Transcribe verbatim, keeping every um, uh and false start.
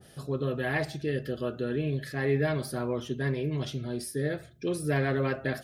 خدا به هر چی که اعتقاد دارین خریدن و سوار شدن این ماشین های صفر جز ضرر و بدبختی